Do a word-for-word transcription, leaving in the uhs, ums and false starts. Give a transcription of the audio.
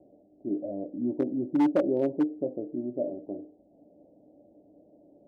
Okay, uh, you can you finish up your one first, because I finish up my point.